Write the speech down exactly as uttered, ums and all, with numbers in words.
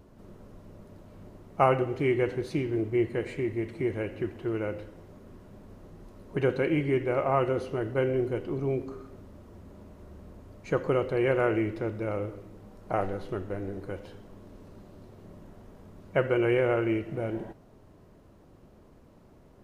Áldunk téged, hogy szívünk békességét kérhetjük tőled, hogy a te igéddel áldasz meg bennünket, Urunk, és akkor a te jelenléteddel áldasz meg bennünket. Ebben a jelenlétben